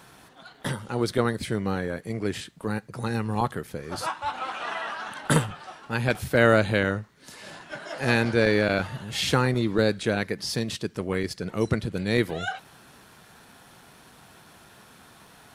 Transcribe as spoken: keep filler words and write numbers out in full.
I was going through my uh, English gra- glam rocker phase. I had Farrah hair and a uh, shiny red jacket cinched at the waist and open to the navel.